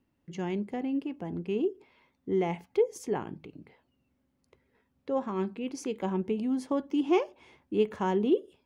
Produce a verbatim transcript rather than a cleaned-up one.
Join करेंगे, बन गई लेफ्ट स्लांटिंग। तो हाँ किड्स, ये कहाँ पे यूज़ होती है? ये खाली